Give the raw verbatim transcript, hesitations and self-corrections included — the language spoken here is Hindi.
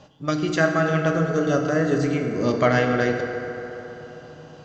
बाकी चार पाँच घंटा तो निकल जाता है, जैसे कि पढ़ाई वढ़ाई